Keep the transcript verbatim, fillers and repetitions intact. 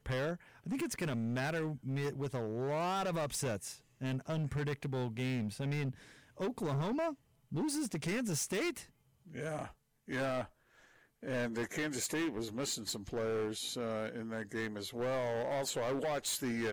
pair. I think it's going to matter with a lot of upsets and unpredictable games. I mean, Oklahoma loses to Kansas State? Yeah, yeah. And uh, Kansas State was missing some players uh, in that game as well. Also, I watched the